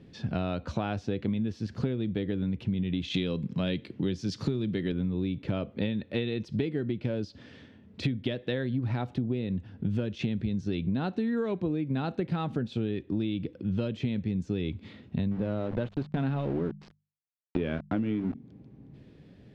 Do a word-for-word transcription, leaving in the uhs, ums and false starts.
uh, Classic. I mean, this is clearly bigger than the Community Shield. Like, this is clearly bigger than the League Cup. And, and it's bigger because to get there, you have to win the Champions League. Not the Europa League, not the Conference League, the Champions League. And uh, that's just kind of how it works. Yeah, I mean...